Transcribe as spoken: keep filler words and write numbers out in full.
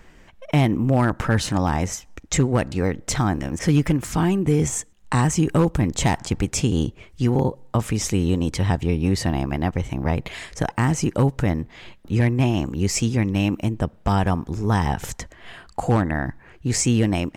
and more personalized to what you're telling them. So you can find this as you open ChatGPT. You will, obviously, you need to have your username and everything, right? So as you open your name, you see your name in the bottom left corner. You see your name